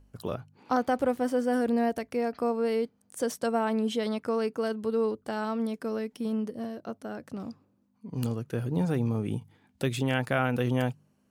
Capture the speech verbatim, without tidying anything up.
Takhle. A ta profese zahrnuje taky jako cestování, že několik let budou tam, několik jinde a tak, no. No tak to je hodně zajímavý. Takže nějaká, takže nějak